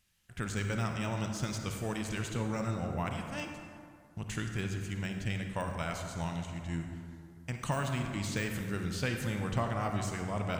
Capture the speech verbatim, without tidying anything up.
They've been out in the elements since the forties. They're still running. Well, why do you think? Well, truth is, if you maintain a car, it lasts as long as you do. And cars need to be safe and driven safely. And we're talking obviously a lot about